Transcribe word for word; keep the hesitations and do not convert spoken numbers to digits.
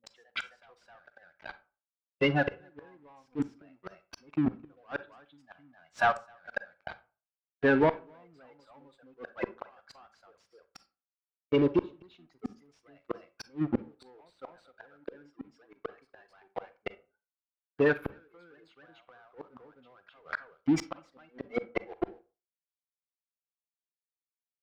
They have very long skin legs, making them the largest canine in South America. Their long legs almost make them like clocks on stilts. In addition to these distinct legs, many wolves also have a very easily recognizable black name. Their fur is reddish brown or golden orange color, despite the name they will hold.